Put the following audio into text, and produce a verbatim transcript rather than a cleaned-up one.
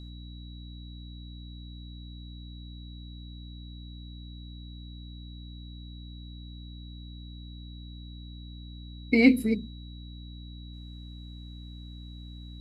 Sí, sí.